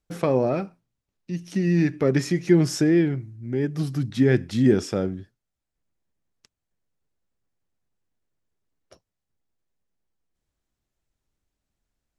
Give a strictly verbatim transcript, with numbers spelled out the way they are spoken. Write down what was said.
falar e que parecia que iam ser medos do dia a dia, sabe?